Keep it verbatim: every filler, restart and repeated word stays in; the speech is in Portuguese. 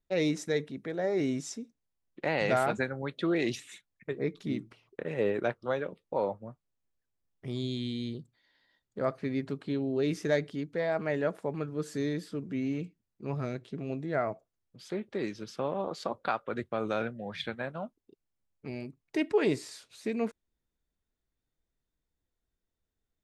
É esse da equipe, ele é esse É, da fazendo muito isso. Aqui. equipe. É, da melhor forma. E eu acredito que o ace da equipe é a melhor forma de você subir no ranking mundial. Com certeza. Só, só capa de qualidade mostra, né? Não? Hum, tipo isso. Se não